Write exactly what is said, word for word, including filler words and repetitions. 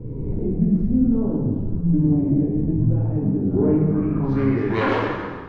It's been too long. That is race equals